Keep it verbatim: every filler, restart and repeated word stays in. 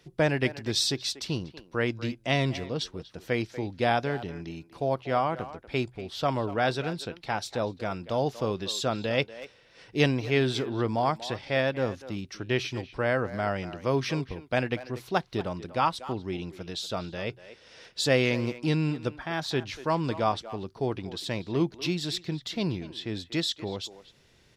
Benedict the sixteenth prayed the Angelus with the faithful gathered in the courtyard of the papal summer residence at Castel Gandolfo this Sunday. In his remarks ahead of the traditional prayer of Marian devotion, Pope Benedict reflected on the Gospel reading for this Sunday, saying, in the passage from the Gospel according to Saint Luke, Jesus continues his discourse